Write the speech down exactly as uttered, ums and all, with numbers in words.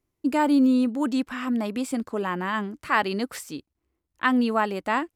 गारिनि ब'डि फाहामनाय बेसेनखौ लाना आं थारैनो खुसि। आंनि वालेटआ